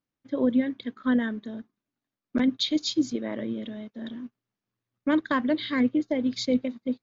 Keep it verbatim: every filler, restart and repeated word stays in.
عریان تکانم داد. من چه چیزی برای ارائه دارم؟ من قبلا هرگز در یک شرکت